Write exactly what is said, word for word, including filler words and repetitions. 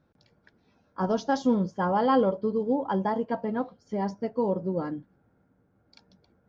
Adostasun zabala lortu dugu aldarrikapenok zehazteko orduan.